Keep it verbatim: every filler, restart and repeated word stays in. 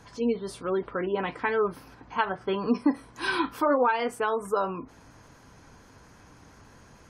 I think it's just really pretty, and I kind of have a thing for Y S L's um,